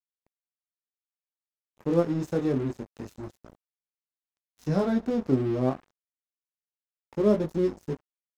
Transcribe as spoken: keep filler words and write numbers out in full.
これはイーサリアムに設定しました。支払いトークンは、これは別に設